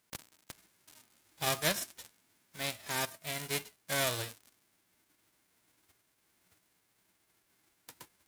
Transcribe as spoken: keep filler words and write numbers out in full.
August may have ended early.